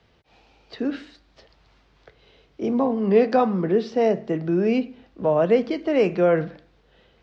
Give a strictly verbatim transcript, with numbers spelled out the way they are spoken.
Tuft. I mange gamle seterbuer var det ikke tregulv.